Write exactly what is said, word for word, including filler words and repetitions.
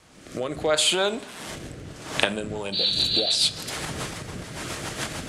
One question, and then we'll end it. Yes?